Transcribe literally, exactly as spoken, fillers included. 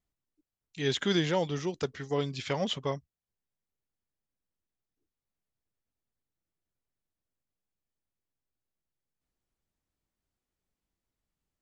Et est-ce que déjà en deux jours, t'as pu voir une différence ou pas?